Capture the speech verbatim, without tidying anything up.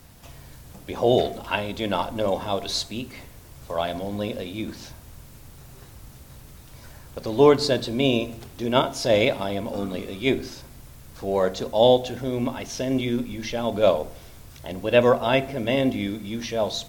Behold, I do not know how to speak, for I am only a youth. But the Lord said to me, do not say, I am only a youth, for to all to whom I send you, you shall go, and whatever I command you, you shall speak.